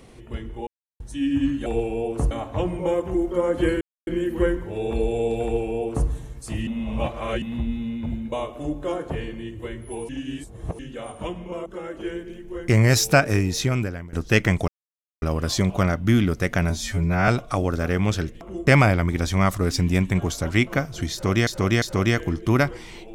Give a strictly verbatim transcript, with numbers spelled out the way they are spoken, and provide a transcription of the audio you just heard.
Cosa hamba kuka jeni cuencos, simba hamba kuka jeni cuencos, ya hamba jeni cuencos. En esta edición de la Hemeroteca, en colaboración con la Biblioteca Nacional, abordaremos el tema de la migración afrodescendiente en Costa Rica, su historia, historia, historia, cultura